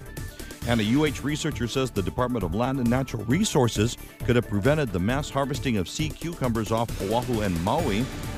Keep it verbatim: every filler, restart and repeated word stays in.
And a U H researcher says the Department of Land and Natural Resources could have prevented the mass harvesting of sea cucumbers off Oahu and Maui